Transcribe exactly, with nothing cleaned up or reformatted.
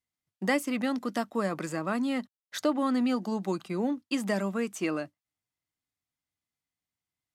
Дать ребенку такое образование, чтобы он имел глубокий ум и здоровое тело.